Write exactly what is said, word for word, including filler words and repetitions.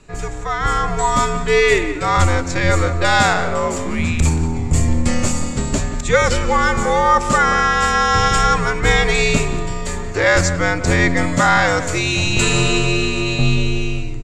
To find one day Donatella died of grief. Just one more farm and many that's been taken by a thief.